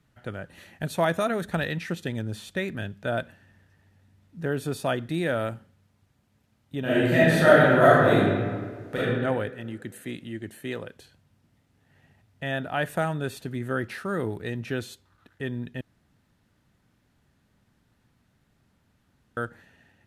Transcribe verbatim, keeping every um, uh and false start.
of it. And so I thought it was kind of interesting in this statement that there's this idea, you know, you can't start abruptly, but you know it, and you could feel you could feel it. And I found this to be very true in just in, in